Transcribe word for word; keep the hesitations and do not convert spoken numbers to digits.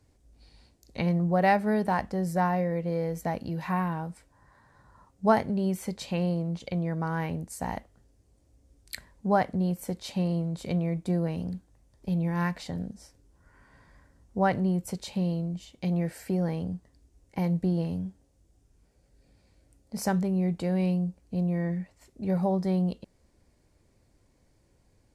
And whatever that desire it is that you have, what needs to change in your mindset? What needs to change in your doing, in your actions? What needs to change in your feeling and being? Is something you're doing in your, you're holding